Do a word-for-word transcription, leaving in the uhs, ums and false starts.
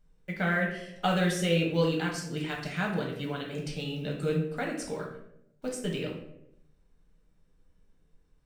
card. Others say, well, you absolutely have to have one if you want to maintain a good credit score. What's the deal?